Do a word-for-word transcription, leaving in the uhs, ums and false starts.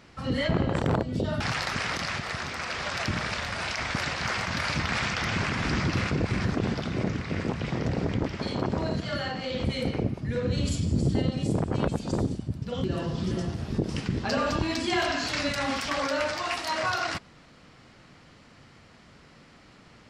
Le risque islamiste existe. Donc, alors je le dis à M. Mélenchon, la France n'a pas